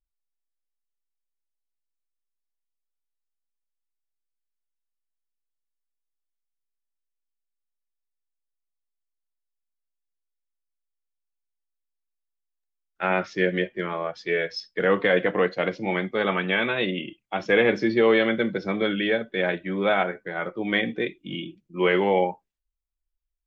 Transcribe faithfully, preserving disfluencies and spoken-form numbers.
Así es, mi estimado, así es. Creo que hay que aprovechar ese momento de la mañana y hacer ejercicio, obviamente empezando el día, te ayuda a despejar tu mente y luego